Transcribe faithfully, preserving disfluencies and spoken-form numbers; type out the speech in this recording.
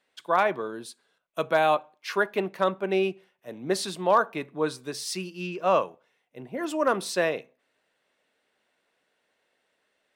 subscribers about Trick and Company, and Missus Market was the C E O. And here's what I'm saying.